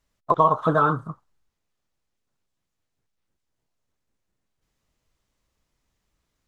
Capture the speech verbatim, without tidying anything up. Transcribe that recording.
هتعرف حاجة عنها؟